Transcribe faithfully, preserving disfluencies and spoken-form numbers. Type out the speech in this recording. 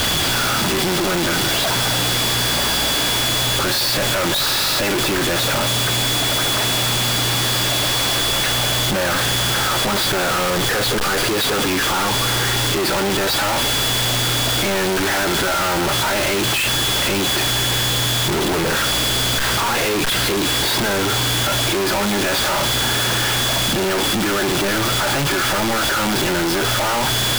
He wonders. Let's set, um, save it to your desktop. Now, once the um, custom I P S W file is on your desktop, and you have the um, I H eight I H eight Snow is on your desktop, then you'll be ready to go. I think your firmware comes in a zip file,